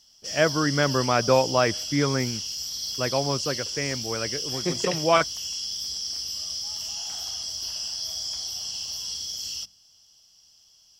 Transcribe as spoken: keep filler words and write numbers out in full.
ever remember in my adult life feeling like almost like a fanboy, like when someone walked.